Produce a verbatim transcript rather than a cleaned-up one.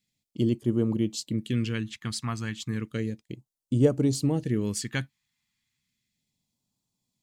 или кривым греческим кинжальчиком с мозаичной рукояткой. Я присматривался, как